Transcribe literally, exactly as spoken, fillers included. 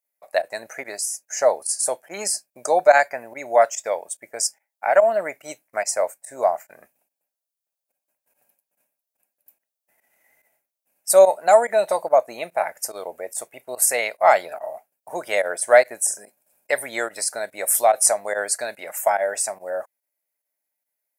that in the previous shows. So please go back and rewatch those, because I don't want to repeat myself too often. So now we're going to talk about the impacts a little bit. So people say, oh, you know, who cares, right? It's every year just going to be a flood somewhere. It's going to be a fire somewhere.